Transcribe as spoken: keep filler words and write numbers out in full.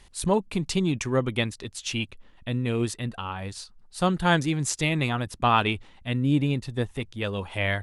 Smoke continued to rub against its cheek and nose and eyes, sometimes even standing on its body and kneading into the thick yellow hair.